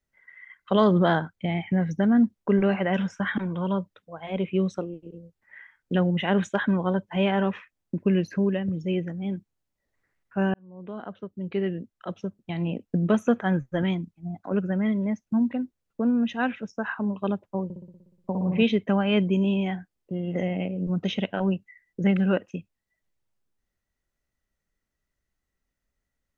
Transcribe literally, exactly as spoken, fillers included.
خلاص بقى، يعني احنا في زمن كل واحد عارف الصح من الغلط وعارف يوصل. لو مش عارف الصح من الغلط هيعرف بكل سهولة، مش زي زمان. فالموضوع أبسط من كده، أبسط يعني اتبسط عن زمان. يعني أقولك زمان الناس ممكن تكون مش عارف الصح من الغلط، أو أو مفيش التوعية الدينية ال- المنتشرة قوي زي دلوقتي.